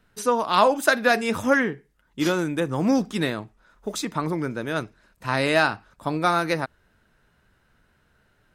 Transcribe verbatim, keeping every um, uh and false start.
그래서 아홉 살이라니 헐 이러는데 너무 웃기네요. 혹시 방송된다면 다혜야 건강하게 자...